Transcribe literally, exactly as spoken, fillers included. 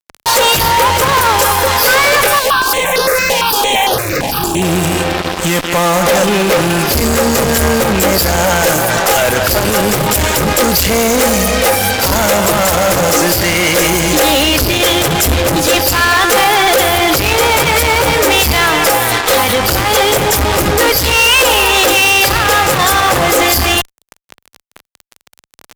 ये पागल दिल मेरा हर पल तुझे आवाज दे। ये दिल ये पागल दिल मेरा हर पल तुझे आवाज दे।